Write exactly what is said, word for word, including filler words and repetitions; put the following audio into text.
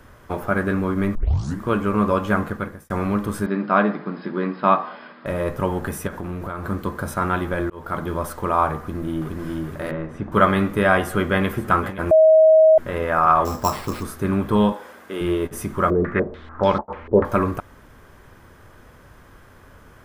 fare del movimento fisico al giorno d'oggi, anche perché siamo molto sedentari, di conseguenza eh, trovo che sia comunque anche un toccasana a livello cardiovascolare, quindi, quindi eh, sicuramente ha i suoi benefit, anche eh, ha un passo sostenuto e sicuramente porta, porta lontano.